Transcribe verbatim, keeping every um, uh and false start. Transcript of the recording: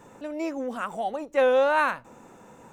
แล้วนี่กูหาของไม่เจอ